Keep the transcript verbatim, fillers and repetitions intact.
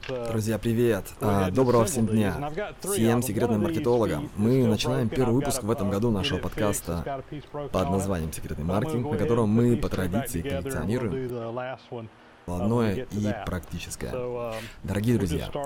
Друзья, привет! А, доброго всем дня! Всем секретным маркетологам. Мы начинаем первый выпуск в этом году нашего подкаста под названием «Секретный маркетинг», на котором мы по традиции коллекционируем плановое и практическое. Дорогие друзья,